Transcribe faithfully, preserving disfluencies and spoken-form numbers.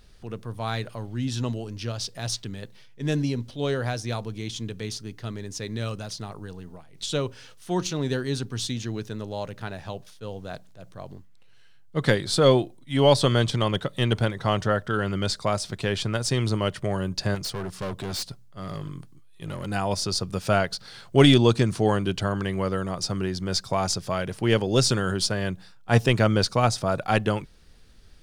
to provide a reasonable and just estimate, and then the employer has the obligation to basically come in and say, no, that's not really right. So fortunately, there is a procedure within the law to kind of help fill that that problem. Okay, so you also mentioned on the independent contractor and the misclassification. That seems a much more intense, sort of focused, um, you know, analysis of the facts. What are you looking for in determining whether or not somebody's misclassified? If we have a listener who's saying, I think I'm misclassified, I don't